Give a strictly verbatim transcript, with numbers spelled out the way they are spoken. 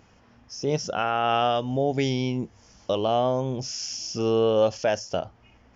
Things are moving along so fast.